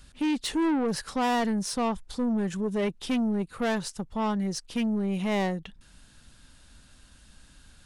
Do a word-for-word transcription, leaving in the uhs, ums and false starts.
He too was clad in soft plumage, with a kingly crest upon his kingly head.